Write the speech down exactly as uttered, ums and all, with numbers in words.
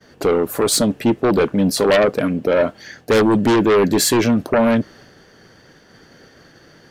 Uh, for some people that means a lot, and uh, that would be their decision point.